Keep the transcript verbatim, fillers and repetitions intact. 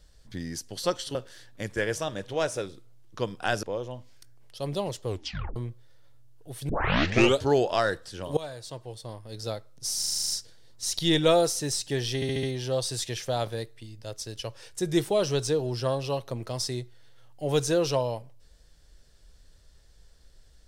Puis c'est pour ça que je trouve intéressant. Mais toi, ça, comme as pas, genre. Ça me dérange pas. Comme, au final. Pro art, genre. Ouais, cent pour cent, exact. C- ce qui est là, c'est ce que j'ai, genre, c'est ce que je fais avec, puis that's it, genre. Tu sais, des fois, je veux dire aux gens, genre, comme quand c'est. On va dire, genre.